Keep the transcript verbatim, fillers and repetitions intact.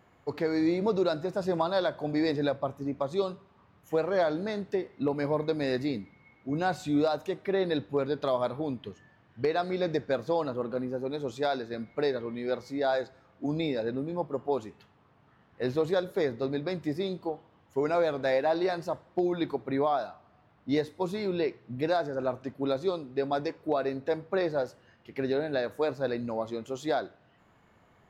Lo que vivimos durante esta semana de la convivencia y la participación fue realmente lo mejor de Medellín, una ciudad que cree en el poder de trabajar juntos, ver a miles de personas, organizaciones sociales, empresas, universidades unidas en un mismo propósito. El Social Fest dos mil veinticinco fue una verdadera alianza público-privada y es posible gracias a la articulación de más de cuarenta empresas que creyeron en la fuerza de la innovación social.